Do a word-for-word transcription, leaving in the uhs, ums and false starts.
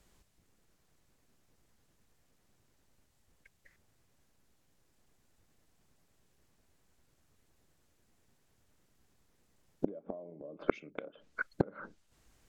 Die Erfahrungen waren inzwischen wert.